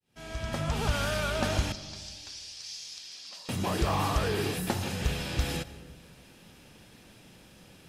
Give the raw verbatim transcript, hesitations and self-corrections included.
My eyes.